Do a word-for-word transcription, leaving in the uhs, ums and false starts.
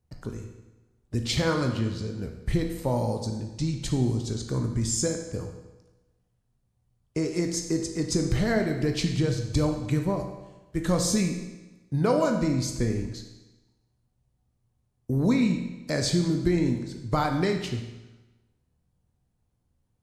the challenges and the pitfalls and the detours that's going to beset them. It's, it's, it's imperative that you just don't give up. Because see, knowing these things, we as human beings by nature